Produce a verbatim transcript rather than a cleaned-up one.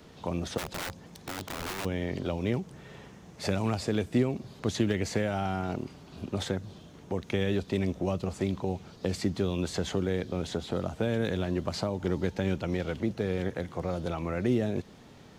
con nosotros en la Unión. Será una selección, posible que sea, no sé, porque ellos tienen cuatro o cinco el sitio donde se suele donde se suele hacer. El año pasado, creo que este año también repite el, el Corral de la Morería.